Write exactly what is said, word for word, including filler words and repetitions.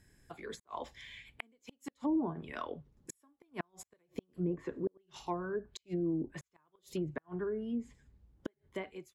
of yourself, and it takes a toll on you. Something else that I think makes it really hard to establish these boundaries, but that it's